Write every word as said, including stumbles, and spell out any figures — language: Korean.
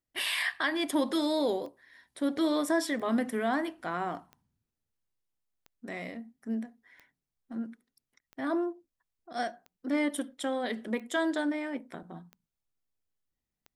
아니, 저도, 저도 사실 마음에 들어 하니까. 네. 근데, 음, 한, 아, 네, 좋죠. 일단 맥주 한 잔 해요, 이따가.